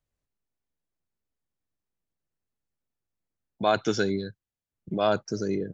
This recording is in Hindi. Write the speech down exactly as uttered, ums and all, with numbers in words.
बात तो सही है। बात तो सही है।